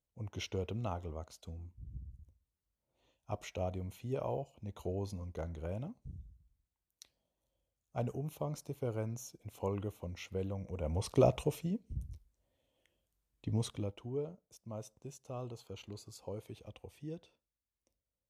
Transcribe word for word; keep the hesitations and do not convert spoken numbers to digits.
und gestörtem Nagelwachstum. Ab Stadium vier auch Nekrosen und Gangräne. Eine Umfangsdifferenz infolge von Schwellung oder Muskelatrophie. Die Muskulatur ist meist distal des Verschlusses häufig atrophiert.